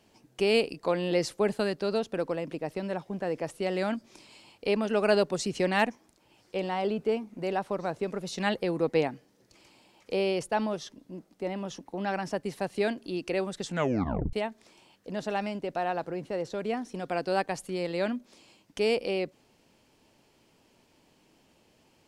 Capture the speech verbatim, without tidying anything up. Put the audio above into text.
que con el esfuerzo de todos, pero con la implicación de la Junta de Castilla y León, hemos logrado posicionar en la élite de la formación profesional europea. Eh, estamos, tenemos una gran satisfacción y creemos que es una noticia, no solamente para la provincia de Soria, sino para toda Castilla y León, que eh,